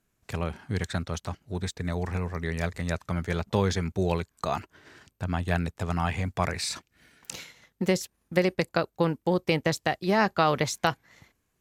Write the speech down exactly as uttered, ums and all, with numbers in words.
kello yhdeksäntoista uutisten ja urheiluradion jälkeen jatkamme vielä toisen puolikkaan tämän jännittävän aiheen parissa. Mites Veli-Pekka, kun puhuttiin tästä jääkaudesta,